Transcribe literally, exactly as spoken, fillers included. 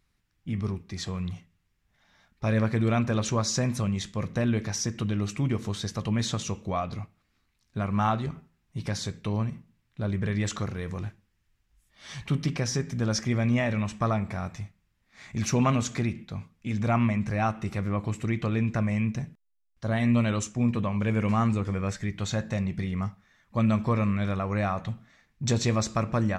I brutti sogni. Pareva che durante la sua assenza ogni sportello e cassetto dello studio fosse stato messo a soqquadro. L'armadio, i cassettoni, la libreria scorrevole. Tutti i cassetti della scrivania erano spalancati. Il suo manoscritto, il dramma in tre atti che aveva costruito lentamente, traendone lo spunto da un breve romanzo che aveva scritto sette anni prima, quando ancora non era laureato, giaceva sparpagliato